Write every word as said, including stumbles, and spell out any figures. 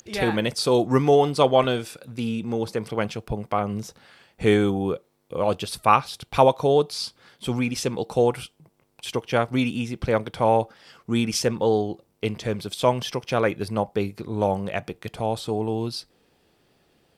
yeah. two minutes. So Ramones are one of the most influential punk bands who are just fast power chords. So really simple chord structure, really easy to play on guitar, really simple in terms of song structure. Like there's not big, long, epic guitar solos.